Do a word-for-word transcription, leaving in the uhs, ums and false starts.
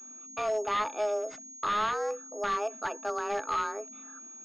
and that is R, life, like the letter R,